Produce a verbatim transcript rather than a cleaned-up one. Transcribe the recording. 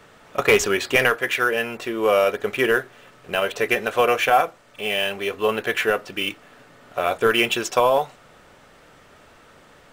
Okay, so we've scanned our picture into uh, the computer, and now we've taken it into Photoshop, and we have blown the picture up to be uh, thirty inches tall